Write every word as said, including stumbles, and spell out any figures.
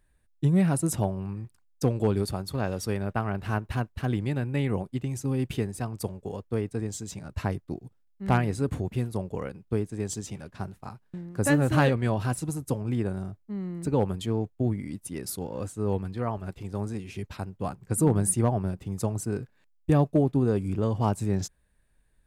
因为它是从中国流传出来的，所以呢，当然它它它里面的内容一定是会偏向中国对这件事情的态度，嗯、当然也是普遍中国人对这件事情的看法。嗯、可是呢，它有没有它是不是中立的呢？嗯，这个我们就不予解说，而是我们就让我们的听众自己去判断。可是我们希望我们的听众是不要过度的娱乐化这件事。